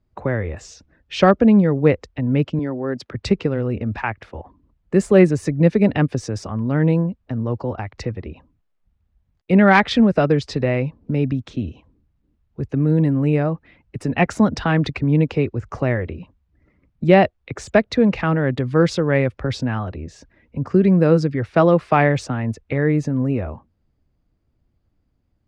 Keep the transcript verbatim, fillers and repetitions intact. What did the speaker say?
Aquarius, sharpening your wit and making your words particularly impactful. This lays a significant emphasis on learning and local activity. Interaction with others today may be key. With the moon in Leo, it's an excellent time to communicate with clarity. Yet, expect to encounter a diverse array of personalities, including those of your fellow fire signs Aries and Leo.